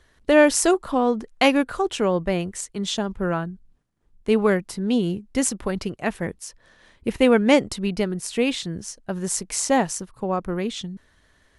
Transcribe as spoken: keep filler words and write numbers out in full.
There are so-called agricultural banks in Champaran. They were, to me, disappointing efforts, if they were meant to be demonstrations of the success of cooperation.